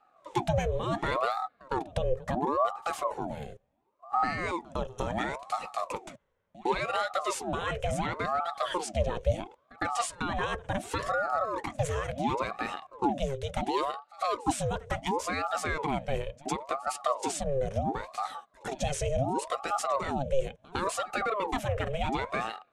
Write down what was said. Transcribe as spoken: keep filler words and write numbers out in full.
इस्तेमाल कैसे उसके जाते हैं जिस आयात पर फख्र इज़हार किए जाते हैं उनकी हकीकत ये है उस वक्त तक इंसान आज़ाद रहते हैं जब तक उसका जिस्म में रूह और जैसे ही रूह उसका दिल से जुदा होती है और उसे कब्र में दफन कर दिया जाता है